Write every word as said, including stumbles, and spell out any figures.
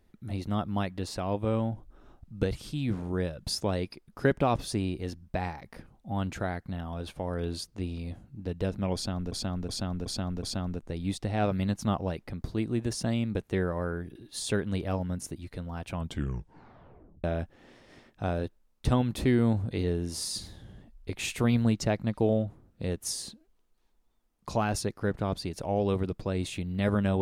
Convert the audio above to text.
he's not Mike DeSalvo, but he rips. Like, Cryptopsy is back on track now as far as the the death metal sound, the sound, the sound, the sound, the sound that they used to have. I mean, it's not like completely the same, but there are certainly elements that you can latch onto. Uh, uh, Tome two is extremely technical. It's classic Cryptopsy. It's all over the place. You never know